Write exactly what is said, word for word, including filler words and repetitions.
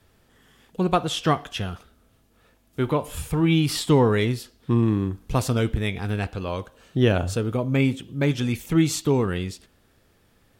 What about the structure? We've got three stories, mm. plus an opening and an epilogue. Yeah. So we've got major, majorly three stories.